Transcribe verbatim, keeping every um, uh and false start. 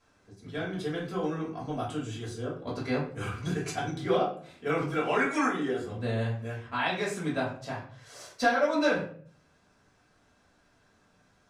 기왕님 제 멘트 오늘 한번 맞춰주시겠어요? 어떻게요? 여러분들의 장기와 여러분들의 얼굴을 위해서. 네, 네. 알겠습니다. 자, 자 여러분들